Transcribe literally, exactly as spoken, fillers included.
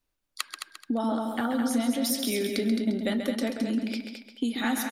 While Alexander Skew didn't invent the technique, he has